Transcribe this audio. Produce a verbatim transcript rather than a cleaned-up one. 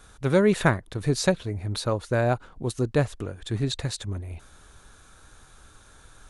The very fact of his settling himself there was the death blow to his testimony.